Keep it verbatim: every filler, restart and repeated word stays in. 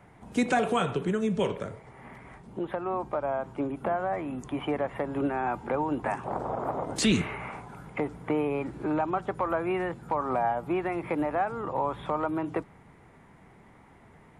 ¿Qué tal, Juan? ¿Tu opinión importa? Un saludo para tu invitada y quisiera hacerle una pregunta. Sí. Este, ¿la marcha por la vida es por la vida en general o solamente